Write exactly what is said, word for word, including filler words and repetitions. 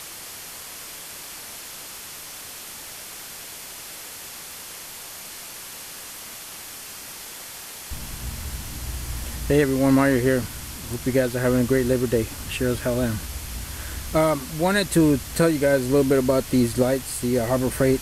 Hey everyone, Mario here. Hope you guys are having a great Labor Day. Sure as hell am. Um, wanted to tell you guys a little bit about these lights, the uh, Harbor Freight